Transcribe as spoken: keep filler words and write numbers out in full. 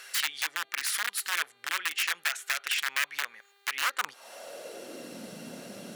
его присутствие в более чем достаточном объеме. При этом